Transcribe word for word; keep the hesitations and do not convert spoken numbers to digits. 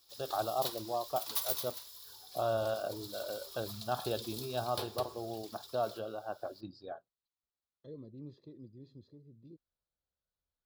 تطبيق على أرض الواقع للأسف آه الناحية الدينية هذه برضو محتاجة لها تعزيز يعني. ايوه، ما دي مشكله، دي مش مشكله الدين.